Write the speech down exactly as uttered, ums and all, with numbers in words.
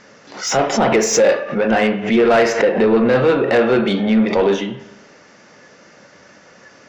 Sometimes I get sad when I realize that there will never ever be new mythology.